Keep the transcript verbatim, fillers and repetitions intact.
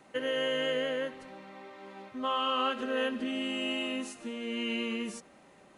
Magrem Christi